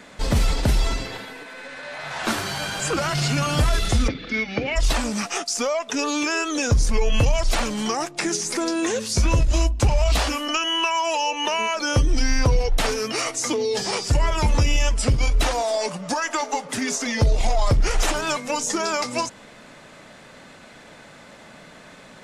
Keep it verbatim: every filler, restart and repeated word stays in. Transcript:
Flashing lights look devotion, circling in slow motion. I kiss the lips of a portion, and now I'm out in the open. So follow me into the dark, break up a piece of your heart. Sell it for, sell it for.